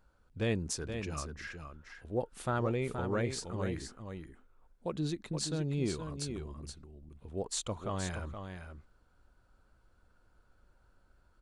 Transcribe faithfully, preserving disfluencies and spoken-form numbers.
Then said the judge, of what family or race are you? What does it concern you, answered Allman, of what stock I am?